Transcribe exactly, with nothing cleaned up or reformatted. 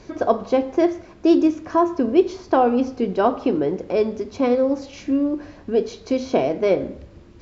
objectives, they discussed which stories to document and the channels through which to share them.